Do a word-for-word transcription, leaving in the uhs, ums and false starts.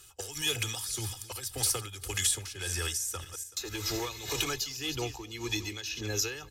Romuald Marceau, responsable de production chez Laseris. C'est de pouvoir donc automatiser donc au niveau des, des machines laser